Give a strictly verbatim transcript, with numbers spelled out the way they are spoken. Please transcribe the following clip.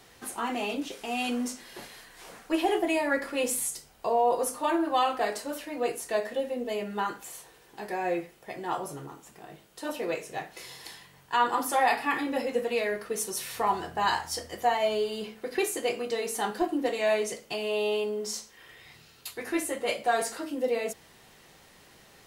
I'm Ange, and we had a video request, or it was quite a while ago, two or three weeks ago, could even be a month ago, no it wasn't a month ago, two or three weeks ago. Um, I'm sorry, I can't remember who the video request was from, but they requested that we do some cooking videos and requested that those cooking videos